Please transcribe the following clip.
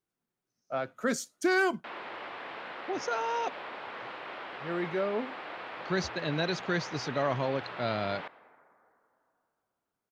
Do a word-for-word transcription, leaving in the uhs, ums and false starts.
Uh, Chris Tim. What's up? Here we go. Chris, and that is Chris, the Cigaraholic. Uh,